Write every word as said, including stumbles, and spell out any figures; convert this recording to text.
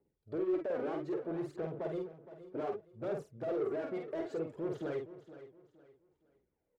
दुईवटा राज्य police company र दस दल र्यापिड एक्सन फोर्सलाई